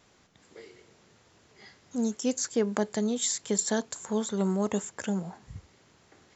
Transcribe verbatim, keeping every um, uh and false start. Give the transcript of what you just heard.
никитский ботанический сад возле моря в крыму